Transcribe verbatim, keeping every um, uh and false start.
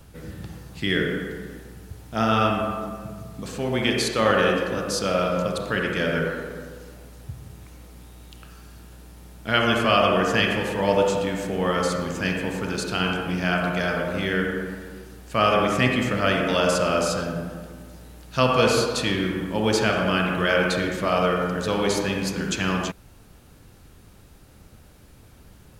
here. Um, before we get started, let's uh, let's pray together. Our Heavenly Father, we're thankful for all that you do for us, and we're thankful for this time that we have to gather here. Father, we thank you for how you bless us, and help us to always have a mind of gratitude, Father. There's always things that are challenging.